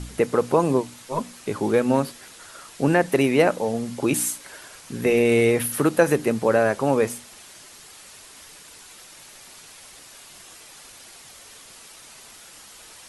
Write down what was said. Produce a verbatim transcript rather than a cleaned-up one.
Te propongo que juguemos una trivia o un quiz de frutas de temporada. ¿Cómo ves?